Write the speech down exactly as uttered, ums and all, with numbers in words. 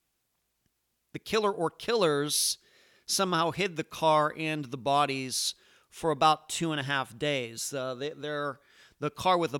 The killer or killers somehow hid the car and the bodies for about two and a half days. Uh, they, they're, the car with the